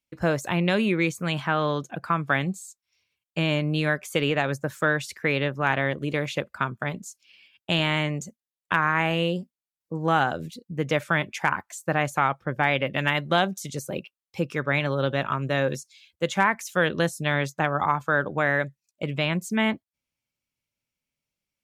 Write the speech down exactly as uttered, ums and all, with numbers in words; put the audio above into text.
post. I know you recently held a conference in New York City. That was the first Creative Ladder Leadership Conference. And I loved the different tracks that I saw provided. And I'd love to just like pick your brain a little bit on those. The tracks for listeners that were offered were advancement,